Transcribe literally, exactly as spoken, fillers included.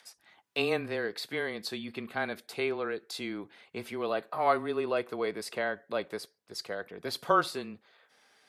and their experience, so you can kind of tailor it to if you were like, oh, I really like the way this character, like this this character, this person